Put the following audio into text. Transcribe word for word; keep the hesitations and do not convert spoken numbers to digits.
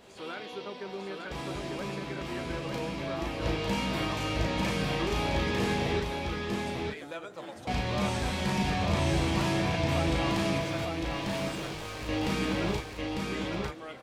So that is the Nokia Lumia ten. When is it going to be available? eleventh of October.